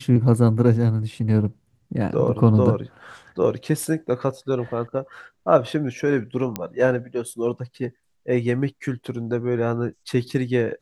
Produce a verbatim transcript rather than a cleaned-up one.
şu kazandıracağını düşünüyorum. Yani bu Doğru, konuda. doğru. Doğru. Kesinlikle katılıyorum kanka. Abi şimdi şöyle bir durum var. Yani biliyorsun oradaki e, yemek kültüründe böyle hani çekirge